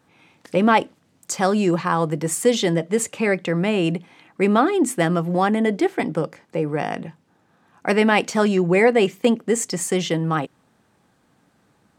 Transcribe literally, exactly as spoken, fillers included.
They might tell you how the decision that this character made reminds them of one in a different book they read. Or they might tell you where they think this decision might